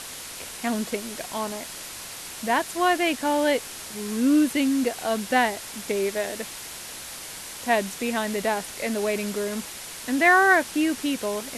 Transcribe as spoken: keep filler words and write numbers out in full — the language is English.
counting on it. That's why they call it losing a bet, David. Ted's behind the desk in the waiting room, and there are a few people